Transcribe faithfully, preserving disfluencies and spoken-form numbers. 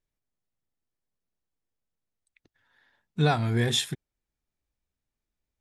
لا، ما بيعيش في